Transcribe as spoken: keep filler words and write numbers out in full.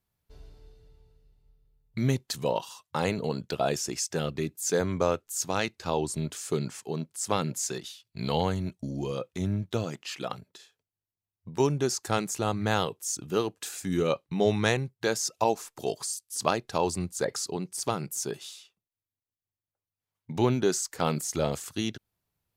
Mittwoch, einunddreißigster Dezember zweitausendfünfundzwanzig, neun Uhr in Deutschland. Bundeskanzler Merz wirbt für Moment des Aufbruchs zweitausendsechsundzwanzig. Bundeskanzler Friedrich